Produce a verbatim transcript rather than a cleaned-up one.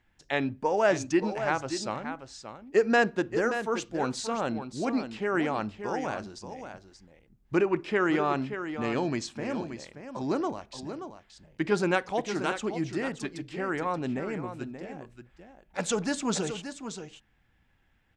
and Boaz, and didn't, Boaz have, a didn't have a son, it meant that it their meant firstborn, that their firstborn son wouldn't carry wouldn't on carry Boaz's, on Boaz's name. name. But it would carry, it on, would carry on Naomi's family, Naomi's name, family Elimelech's, Elimelech's name. name. Because in that culture, in that's, that what culture that's what you did to, to carry on the name of the dead. And so this was, a, so this was a